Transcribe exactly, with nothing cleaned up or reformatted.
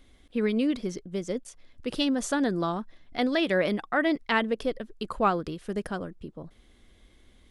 He renewed his visits, became a son-in-law, and later an ardent advocate of equality for the colored people.